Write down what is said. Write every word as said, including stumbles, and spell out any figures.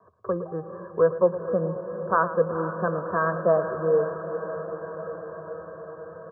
places where folks can possibly come in contact with